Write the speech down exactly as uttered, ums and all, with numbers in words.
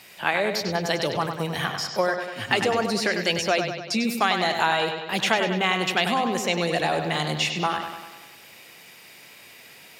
tired. Sometimes I don't want to clean the house, or I don't want to do certain things. So I do find that I, I try to manage my home the same way that I would manage my